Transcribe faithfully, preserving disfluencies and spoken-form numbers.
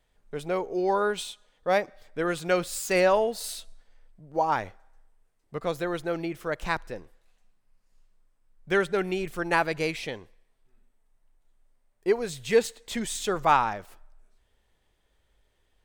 There's no oars, right? There was no sails. Why? Because there was no need for a captain. There was no need for navigation. It was just to survive.